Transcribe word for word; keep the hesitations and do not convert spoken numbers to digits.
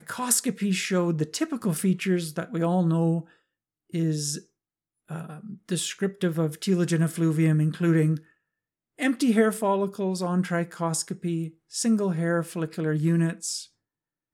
echoscopy showed the typical features that we all know is um, descriptive of telogen effluvium, including empty hair follicles on trichoscopy, single hair follicular units,